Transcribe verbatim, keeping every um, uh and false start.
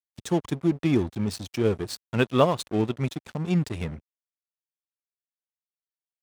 He talked a good deal to Missus Jervis, and at last ordered me to come in to him.